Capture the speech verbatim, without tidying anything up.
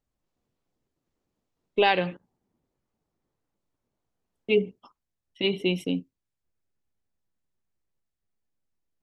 Claro, sí, sí, sí, sí.